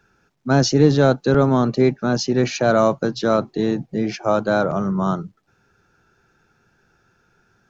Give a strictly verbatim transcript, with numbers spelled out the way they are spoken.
مسیر جاده رومانتیک، مسیر شراب جاده دژها در آلمان